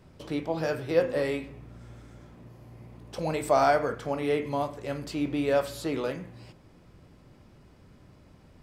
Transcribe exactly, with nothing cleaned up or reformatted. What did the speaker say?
People have hit a twenty-five or twenty-eight month M T B F ceiling.